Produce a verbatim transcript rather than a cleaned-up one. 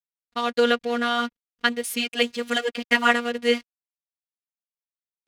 ஆட்டோல போனா அந்த சீட்ல எவ்வளவு கெட்ட வாடை வருது.